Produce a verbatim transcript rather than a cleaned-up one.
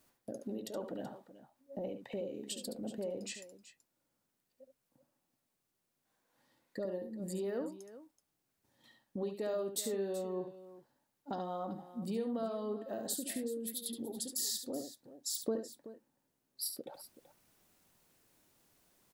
We need to open a, a page. Let's open a page. Go to View. We go to um, View Mode, uh, Switch Views, what was it, Split? Split. Split.